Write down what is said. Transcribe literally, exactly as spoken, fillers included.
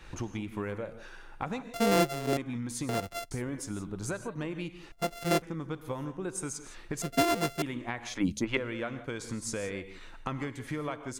which will be forever. I think maybe missing their parents a little bit. Is that what maybe make them a bit vulnerable? It's this, it's a beautiful feeling actually to hear a young person say, I'm going to feel like this